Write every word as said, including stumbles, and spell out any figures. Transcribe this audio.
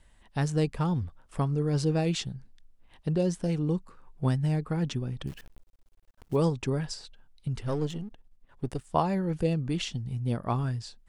as they come from the reservation and as they look when they are graduated, well dressed, intelligent, with the fire of ambition in their eyes